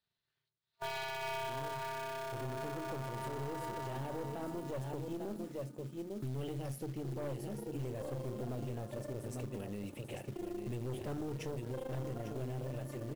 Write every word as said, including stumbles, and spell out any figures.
Ya votamos, ya escogimos, ya escogimos, no le gasto tiempo a eso y le gasto tiempo más bien a otras cosas que te van a edificar. Me gusta mucho mantener buenas relaciones.